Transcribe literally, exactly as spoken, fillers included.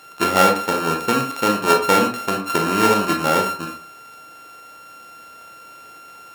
Das heißt, von nur fünfzehn Prozent funktionieren die meisten